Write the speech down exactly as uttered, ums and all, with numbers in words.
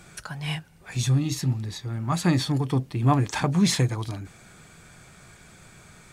ですかね。非常にいい質問ですよね。まさにそのことって今までタブー視されたことなんです。